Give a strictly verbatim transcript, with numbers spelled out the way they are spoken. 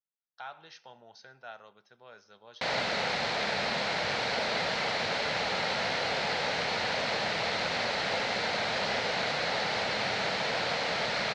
قبلش با محسن در رابطه با ازدواج